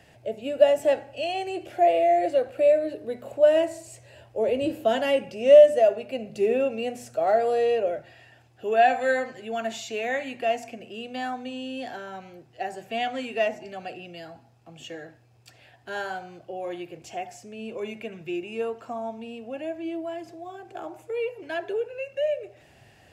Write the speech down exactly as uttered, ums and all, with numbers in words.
If you guys have any prayers or prayer requests or any fun ideas that we can do, me and Scarlett or whoever you want to share, you guys can email me. Um, as a family, you guys, you know my email, I'm sure. Um, or you can text me, or you can video call me, whatever you guys want. I'm free. I'm not doing anything.